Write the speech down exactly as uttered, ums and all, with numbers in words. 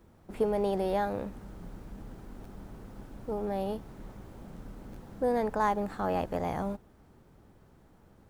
พิมณีหรือยังรู้ไหมเรื่องนั้นกลายเป็นข่าวใหญ่ไปแล้ว